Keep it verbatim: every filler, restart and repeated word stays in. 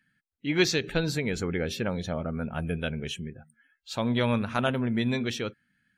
이것에 편승해서 우리가 신앙생활하면 안 된다는 것입니다. 성경은 하나님을 믿는 것이